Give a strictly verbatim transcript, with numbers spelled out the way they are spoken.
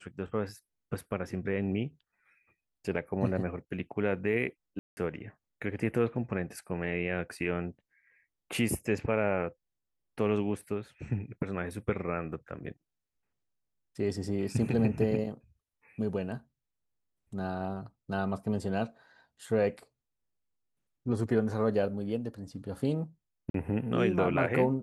Shrek dos pues, pues para siempre en mí será como la mejor película de la historia. Creo que tiene todos los componentes, comedia, acción, chistes para todos los gustos, el personaje es súper random también. Sí, sí, sí, es simplemente muy buena. Nada, nada más que mencionar. Shrek lo supieron desarrollar muy bien de principio a fin Ujú, no, y y el ma- marcó doblaje, un,